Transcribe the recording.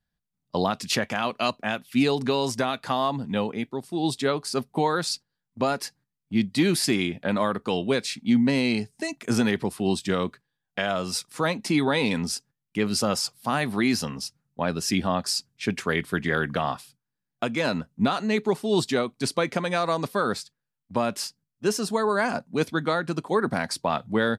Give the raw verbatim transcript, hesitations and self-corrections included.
A lot to check out up at field gulls dot com. No April Fool's jokes, of course, but you do see an article which you may think is an April Fool's joke, as Frank T. Raines gives us five reasons why the Seahawks should trade for Jared Goff. Again, not an April Fool's joke, despite coming out on the first, but this is where we're at with regard to the quarterback spot, where